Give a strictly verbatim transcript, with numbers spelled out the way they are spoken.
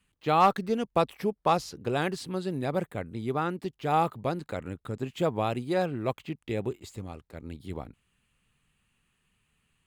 چاک دِنہٕ پتہٕ چھُ پَس گلینڈَس منٛز نٮ۪بر کڑنہٕ یِوان تہٕ چاک بنٛد کرنہٕ خٲطرٕ چھےٚ واریٛاہ لۄکچہِ ٹیبہٕ استعمال کرنہٕ یِوان۔